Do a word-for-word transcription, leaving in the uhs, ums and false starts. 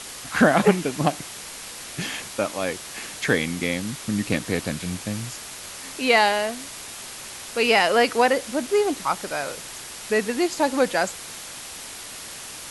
ground and like that like train game when you can't pay attention to things. Yeah. But yeah, like what what did they even talk about? Did they just talk about just